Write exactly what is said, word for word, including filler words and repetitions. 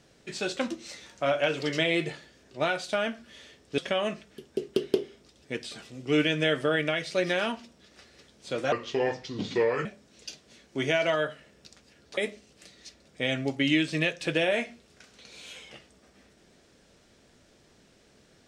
System, uh, as we made last time, this cone, it's glued in there very nicely now, so that's off to the side. We had our blade, and we'll be using it today.